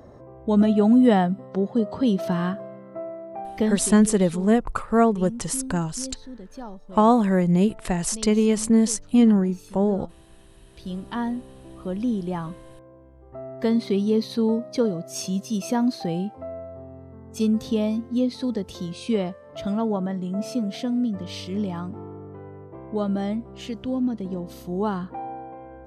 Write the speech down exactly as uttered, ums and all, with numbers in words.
我们永远不会匮乏。 Her sensitive lip curled with disgust, all her innate fastidiousness in revolt. 平安和力量，跟随耶稣就有奇迹相随。今天耶稣的体恤成了我们灵性生命的食粮，我们是多么的有福啊！